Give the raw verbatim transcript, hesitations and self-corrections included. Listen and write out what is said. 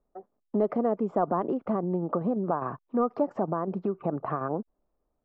ในขณะที่ชาวบ้านอีกท่านหนึ่งก็เห็นว่านอกจากชาวบ้านที่อยู่แคมป์ถาง